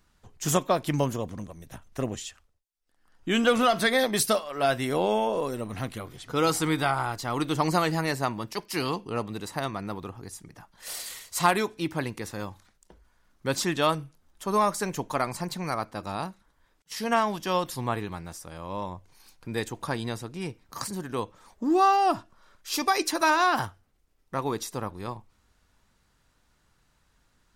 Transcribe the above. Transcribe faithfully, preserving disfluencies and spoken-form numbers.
주석과 김범수가 부른 겁니다. 들어보시죠. 윤정수 남창의 미스터 라디오 여러분 함께하고 계십니다. 그렇습니다. 자, 우리도 정상을 향해서 한번 쭉쭉 여러분들의 사연 만나보도록 하겠습니다. 사육이팔님께서요. 며칠 전 초등학생 조카랑 산책 나갔다가 슈나우저 두 마리를 만났어요. 근데 조카 이 녀석이 큰 소리로 우와 슈바이처다 라고 외치더라고요.